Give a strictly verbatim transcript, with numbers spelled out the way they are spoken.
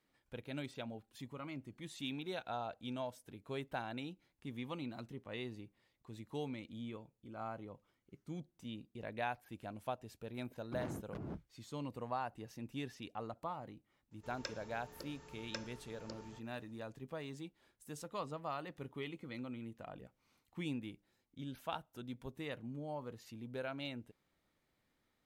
perché noi siamo sicuramente più simili ai nostri coetanei che vivono in altri paesi, così come io, Ilario e tutti i ragazzi che hanno fatto esperienze all'estero si sono trovati a sentirsi alla pari di tanti ragazzi che invece erano originari di altri paesi. Stessa cosa vale per quelli che vengono in Italia. Quindi il fatto di poter muoversi liberamente